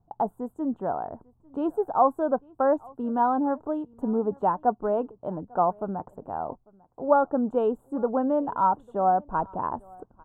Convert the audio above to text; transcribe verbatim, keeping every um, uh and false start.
assistant driller. Jace is also the first female in her fleet to move a jackup rig in the Gulf of Mexico. Welcome, Jace, to the Women Offshore podcast.